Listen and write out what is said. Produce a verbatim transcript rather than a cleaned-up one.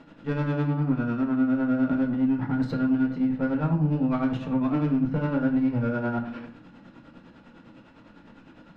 جاء بالحسنة فله عشر أمثالها